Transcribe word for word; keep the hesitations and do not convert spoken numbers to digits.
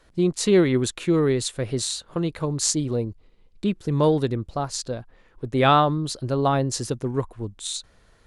The interior was curious for his honeycomb ceiling, deeply moulded in plaster, with the arms and alliances of the Rookwoods.